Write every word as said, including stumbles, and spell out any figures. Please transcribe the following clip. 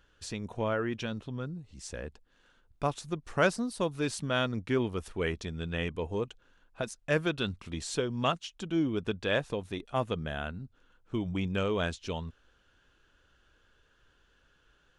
this inquiry, gentlemen," he said, "but the presence of this man Gilverthwaite in the neighbourhood has evidently so much to do with the death of the other man, whom we know as John